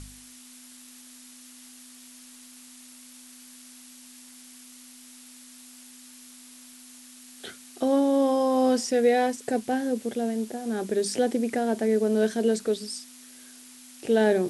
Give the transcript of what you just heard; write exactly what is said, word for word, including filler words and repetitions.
Oh, se había escapado por la ventana, pero es la típica gata que cuando dejas las cosas. Claro.